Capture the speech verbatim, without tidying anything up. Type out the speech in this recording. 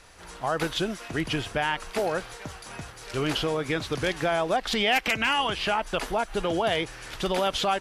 Arvidsson reaches back fourth, doing so against the big guy Alexiak, and now a shot deflected away to the left side.